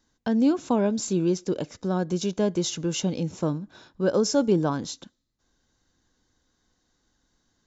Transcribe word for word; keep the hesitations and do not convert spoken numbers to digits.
A new forum series to explore digital distribution in film will also be launched.